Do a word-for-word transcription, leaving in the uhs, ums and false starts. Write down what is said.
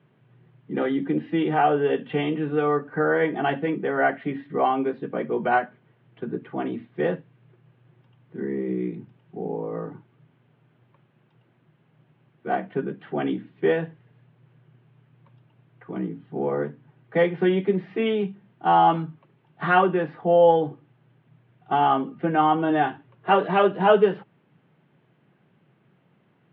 you know, you can see how the changes are occurring, and I think they're actually strongest if I go back to the twenty-fifth. Three, four, back to the twenty-fifth, twenty-fourth. Okay, so you can see um, how this whole um, phenomena, how, how, how this